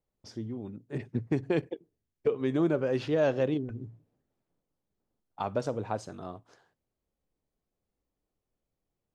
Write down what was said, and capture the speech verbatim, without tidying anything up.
مصريون يؤمنون بأشياء غريبة. عباس أبو الحسن، اه.